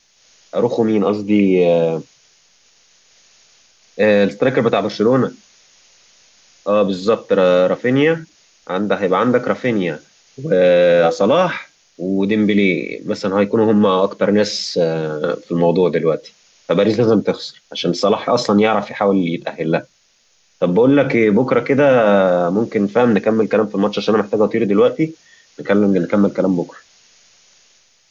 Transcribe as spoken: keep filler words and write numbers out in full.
اروخو مين قصدي؟ آه آه السترايكر بتاع برشلونة. اه بالظبط، را- رافينيا. عندك هيبقى عندك رافينيا وصلاح وديمبلي مثلا، هيكونوا هم اكتر ناس آه، في الموضوع دلوقتي. فباريس لازم تخسر عشان صلاح اصلا يعرف يحاول يتأهل لها. طب بقول لك ايه، بكره كده ممكن فاهم نكمل كلام في الماتش عشان انا محتاج اطير دلوقتي. نكلم نكمل كلام بكره.